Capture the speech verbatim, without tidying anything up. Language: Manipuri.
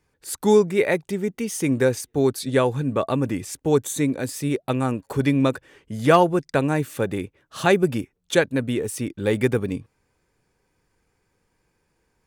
ꯁ꯭ꯀꯨꯜꯒꯤ ꯑꯦꯛꯇꯤꯚꯤꯇꯤꯁꯤꯡꯗ ꯁ꯭ꯄꯣꯔꯠꯁ ꯌꯥꯎꯍꯟꯕ ꯑꯃꯗꯤ ꯁ꯭ꯄꯣꯔꯠꯁꯤꯡ ꯑꯁꯤ ꯑꯉꯥꯡ ꯈꯨꯗꯤꯡꯃꯛ ꯌꯥꯎꯕ ꯇꯉꯥꯏ ꯐꯗꯦ ꯍꯥꯏꯕꯒꯤ ꯆꯠꯅꯕꯤ ꯑꯁꯤ ꯂꯩꯒꯗꯕꯅꯤ꯫